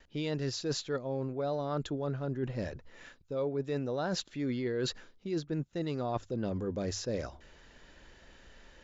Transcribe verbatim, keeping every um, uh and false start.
He and his sister own well on to one hundred head, though within the last few years he has been thinning off the number by sale.